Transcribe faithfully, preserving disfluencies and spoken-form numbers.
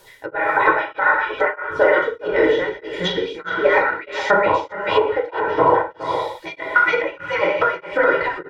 about how much so much of the ocean is not yet reached her full potential. And I think that by throwing